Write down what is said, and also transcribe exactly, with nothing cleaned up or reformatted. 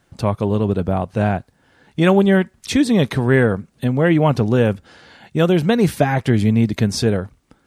talk a little bit about that. You know, when you're choosing a career and where you want to live, you know, there's many factors you need to consider.